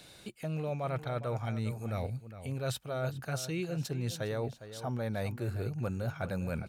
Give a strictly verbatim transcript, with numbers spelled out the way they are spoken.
एंग्ल'-माराठा दावहानि उनाव इंराजफ्रा गासै ओनसोलनि सायाव सामलायनाय गोहो मोननो हादोंमोन।